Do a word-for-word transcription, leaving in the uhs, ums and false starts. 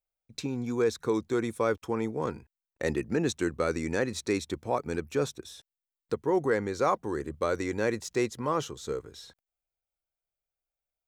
eighteen U S Code thirty-five twenty-one and administered by the United States Department of Justice. The program is operated by the United States Marshal Service.